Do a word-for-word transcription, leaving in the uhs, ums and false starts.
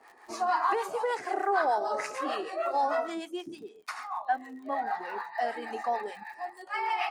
Beth yw eich rôl chi o ddydd i ddydd ym mywyd yr unigolyn?